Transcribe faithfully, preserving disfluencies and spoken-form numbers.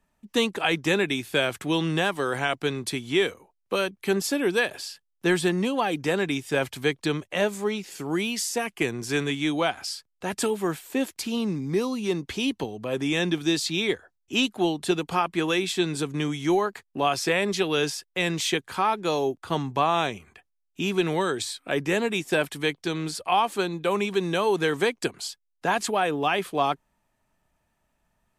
Think identity theft will never happen to you. But consider this. There's a new identity theft victim every three seconds in the U S That's over fifteen million people by the end of this year, equal to the populations of New York, Los Angeles, and Chicago combined. Even worse, identity theft victims often don't even know they're victims. That's why LifeLock